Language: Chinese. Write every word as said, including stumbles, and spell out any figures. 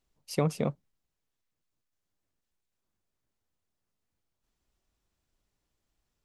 行行，